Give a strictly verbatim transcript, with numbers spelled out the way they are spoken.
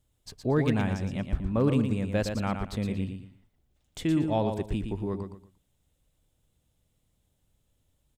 organizing and promoting the investment opportunity to all of the people who are